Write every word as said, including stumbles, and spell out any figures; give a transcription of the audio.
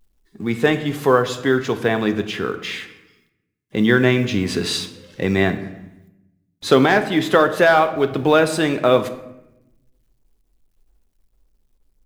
We thank you for our spiritual family, the church. In your name, Jesus, amen. So Matthew starts out with the blessing of